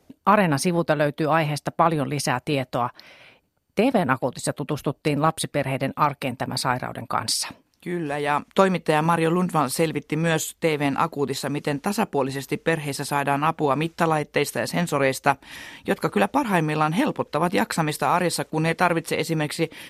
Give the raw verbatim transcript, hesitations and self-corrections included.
Areena-sivulta löytyy aiheesta paljon lisää tietoa. T V:n Akuutissa tutustuttiin lapsiperheiden arkeen tämän sairauden kanssa. Kyllä, ja toimittaja Marjo Lundvall selvitti myös T V:n Akuutissa, miten tasapuolisesti perheissä saadaan apua mittalaitteista ja sensoreista, jotka kyllä parhaimmillaan helpottavat jaksamista arjessa, kun ei tarvitse esimerkiksi